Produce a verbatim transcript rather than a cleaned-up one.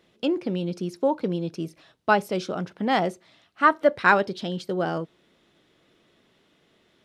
in communities, for communities, by social entrepreneurs, have the power to change the world.